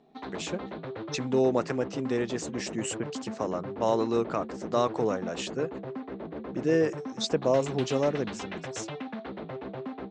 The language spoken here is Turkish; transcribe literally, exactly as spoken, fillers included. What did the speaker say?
beşe. Şimdi o matematiğin derecesi düştü yüz kırk iki falan. Bağlılığı kalktı. Daha kolaylaştı. Bir de işte bazı hocalar da bizim biliriz.